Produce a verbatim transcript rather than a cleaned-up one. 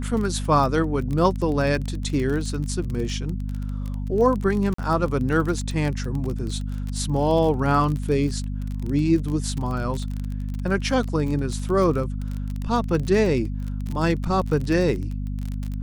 stripped from his father, would melt the lad to tears and submission, or bring him out of a nervous tantrum with his small, round face wreathed with smiles, and a chuckling in his throat of, "Papa Day, my Papa Day."